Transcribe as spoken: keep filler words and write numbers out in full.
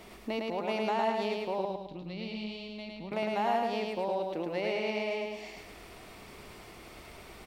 nem por le Marie faut trouver, nem pour le Marie faut trouver.